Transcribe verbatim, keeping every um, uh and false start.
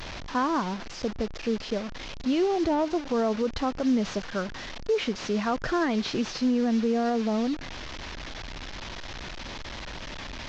"Ah," said Petruchio, "you and all the world would talk amiss of her. You should see how kind she is to me when we are alone.